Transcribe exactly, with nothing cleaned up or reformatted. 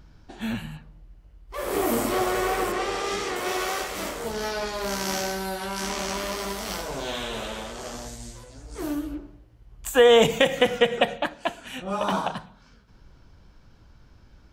C.